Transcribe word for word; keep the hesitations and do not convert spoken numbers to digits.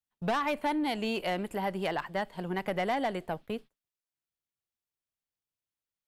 باعثا لمثل هذه الأحداث؟ هل هناك دلالة للتوقيت؟